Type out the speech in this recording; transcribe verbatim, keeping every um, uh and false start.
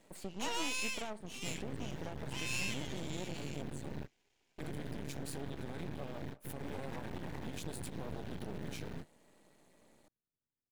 повседневной и праздничной жизни императорской семьи и ее резиденции. Игорь Викторович, мы сегодня говорим о формировании личности Павла Петровича.